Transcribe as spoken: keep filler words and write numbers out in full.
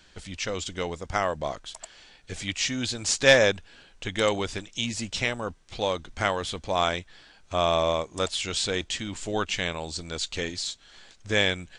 if you chose to go with a power box. If you choose instead to go with an easy camera plug power supply, uh, let's just say two four channels in this case, then